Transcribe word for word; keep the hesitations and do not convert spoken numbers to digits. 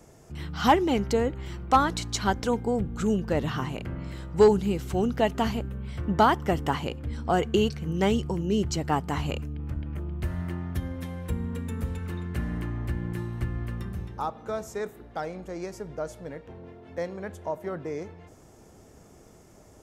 हर mentor पांच छात्रों को ग्रूम कर रहा है। वो उन्हें फोन करता है, बात करता है और एक नई उम्मीद जगाता है। आपका सिर्फ टाइम चाहिए, सिर्फ दस minute, ten minutes of your day